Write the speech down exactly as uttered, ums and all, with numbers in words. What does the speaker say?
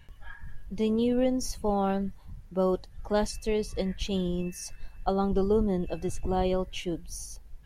The neurons form both clusters and chains along the lumen of these glial tubes.